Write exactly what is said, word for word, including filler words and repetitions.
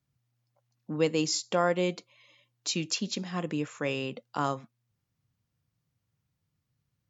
where they started to teach him how to be afraid of